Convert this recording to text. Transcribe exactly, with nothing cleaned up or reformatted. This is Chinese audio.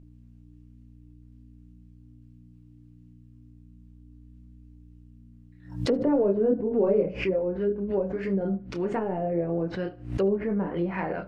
对，但我觉得读博也是，我觉得读博就是能读下来的人，我觉得都是蛮厉害的。